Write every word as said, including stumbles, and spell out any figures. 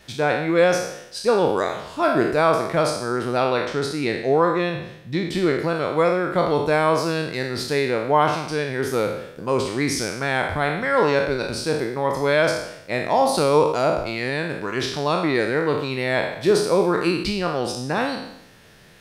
U S still over one hundred thousand customers without electricity in Oregon due to inclement weather, a couple of thousand in the state of Washington. Here's the, the most recent map, primarily up in the Pacific Northwest and also up in British Columbia. They're looking at just over eighteen, almost nine,